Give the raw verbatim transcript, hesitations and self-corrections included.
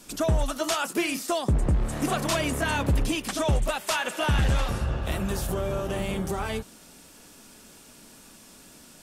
Control of the lost beast, uh he's locked away inside with the key, controlled by fight or flight, uh and this world ain't right.